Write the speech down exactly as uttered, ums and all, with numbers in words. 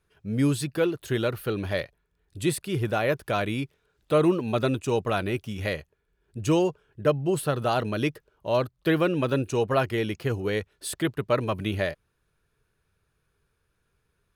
Musical thriller film ہے جس کی ہدایت کاری ترون مدن چوپڑا نے کی ہے، جو ڈبو سردار ملک اور ترون مدن چوپڑا کے لکھے ہوئے اسکرپٹ پر مبنی ہے۔